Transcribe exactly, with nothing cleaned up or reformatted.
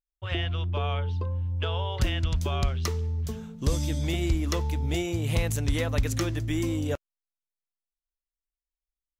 handlebars, no handlebars. Look at me, look at me, hands in the air like it's good to be